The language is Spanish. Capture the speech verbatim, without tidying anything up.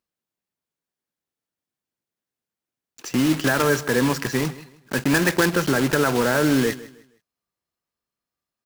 Sí, claro, esperemos que sí. Al final de cuentas, la vida laboral